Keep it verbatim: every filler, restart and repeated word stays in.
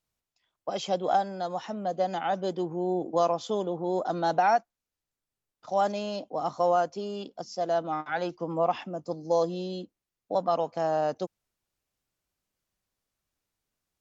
وأشهد أن محمدا عبده ورسوله أما بعد. Ikhwani wa akhawati, assalamualaikum warahmatullahi wabarakatuh.